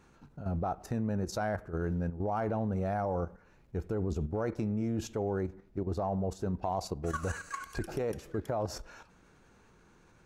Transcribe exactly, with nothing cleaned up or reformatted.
uh, about ten minutes after, and then right on the hour, if there was a breaking news story, it was almost impossible to, to catch, because